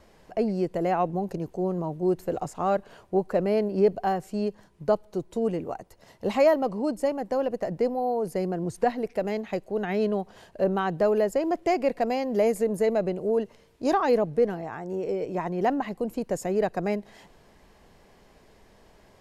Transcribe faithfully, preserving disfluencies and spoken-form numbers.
أي تلاعب ممكن يكون موجود في الأسعار، وكمان يبقى في ضبط طول الوقت. الحقيقة المجهود زي ما الدولة بتقدمه، زي ما المستهلك كمان هيكون عينه مع الدولة، زي ما التاجر كمان لازم زي ما بنقول يراعي ربنا. يعني يعني لما هيكون في تسعيرة كمان